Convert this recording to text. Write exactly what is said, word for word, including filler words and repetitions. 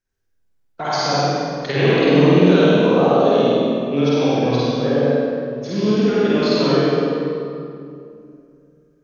Hasta creo que nunca lo he probado y no es como que no se pueda. Simplemente creo que no se mueve.